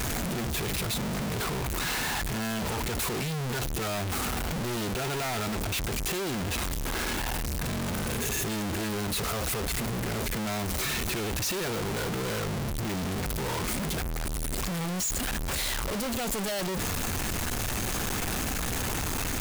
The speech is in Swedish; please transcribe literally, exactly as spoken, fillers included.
utvecklas som människor. Eh, och att få in detta vidare lärande perspektiv i, i en så här för att, att kunna teoretisera över det, då är bildning ett bra grepp. Mm, just det. Och du pratade